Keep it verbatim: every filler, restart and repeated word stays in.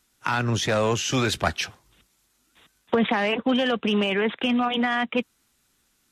ha anunciado su despacho? Pues a ver, Julio, lo primero es que no hay nada que